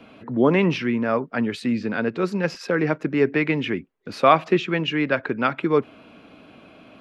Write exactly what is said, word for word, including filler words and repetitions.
one injury now on your season, and it doesn't necessarily have to be a big injury. A soft tissue injury that could knock you out